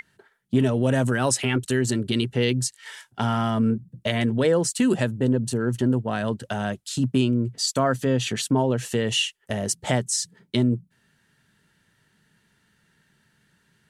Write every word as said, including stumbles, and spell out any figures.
you know, whatever else, hamsters and guinea pigs. Um, and whales, too, have been observed in the wild, uh, keeping starfish or smaller fish as pets in